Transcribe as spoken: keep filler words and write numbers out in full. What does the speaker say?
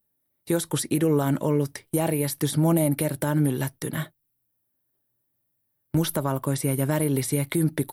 Joskus idulla on ollut järjestys moneen kertaan myllättynä. Mustavalkoisia ja värillisiä kymppikuja